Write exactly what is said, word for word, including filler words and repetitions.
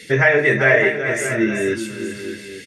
所以他有点在就是